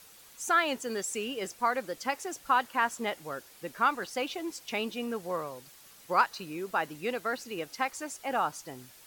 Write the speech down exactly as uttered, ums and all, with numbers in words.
Science in the Sea is part of the Texas Podcast Network, the conversations changing the world. Brought to you by the University of Texas at Austin.